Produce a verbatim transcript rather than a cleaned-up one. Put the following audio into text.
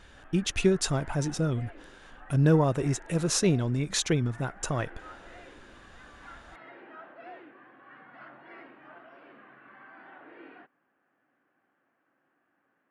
Each pure type has its own, and no other is ever seen on the extreme of that type.